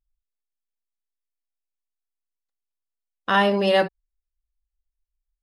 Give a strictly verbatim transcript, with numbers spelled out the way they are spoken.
Ay, mira.